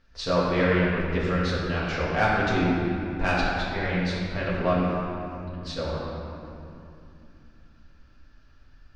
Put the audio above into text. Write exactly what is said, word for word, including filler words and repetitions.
self-varying with difference of natural aptitude, past experience, and of life, and so on.